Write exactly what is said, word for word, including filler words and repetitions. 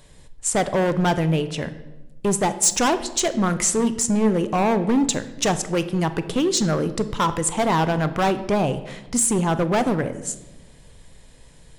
said Old Mother Nature, "is that Striped Chipmunk sleeps nearly all winter, just waking up occasionally to pop his head out on a bright day to see how the weather is."